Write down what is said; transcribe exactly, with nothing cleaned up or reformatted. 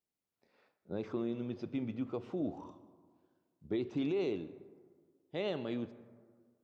אנחנו היינו מצפים בדיוק הפוך. בית הלל, הם היו